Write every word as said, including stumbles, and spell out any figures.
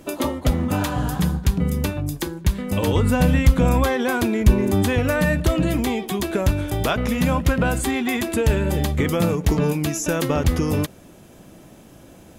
Ozali kawela nini nzela etondi mituka ba client pe basilite ke ba okomisa bato.